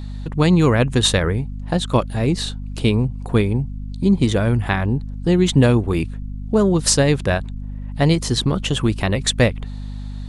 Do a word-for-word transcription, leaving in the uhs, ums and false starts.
But when your adversary has got ace, king, queen in his own hand, there is no weak. Well, we've saved that, and it's as much as we can expect.